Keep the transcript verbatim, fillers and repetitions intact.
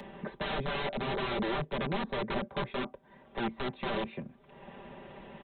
exposure of the ideas, but I'm also going to push up the saturation.